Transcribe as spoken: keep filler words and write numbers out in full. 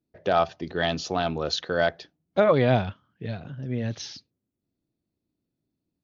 off the Grand Slam list, correct? Oh yeah, yeah. I mean, it's